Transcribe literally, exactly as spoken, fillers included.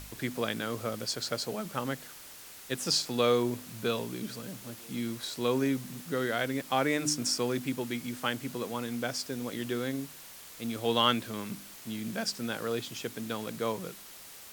people I know who have a successful webcomic, it's a slow build usually. Like you slowly grow your audience, and slowly people be, you find people that want to invest in what you're doing, and you hold on to them. And you invest in that relationship and don't let go of it.